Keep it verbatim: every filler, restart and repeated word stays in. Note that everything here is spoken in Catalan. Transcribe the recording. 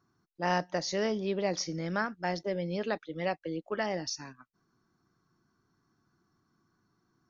L'adaptació del llibre al cinema va esdevenir la primera pel·lícula de la saga.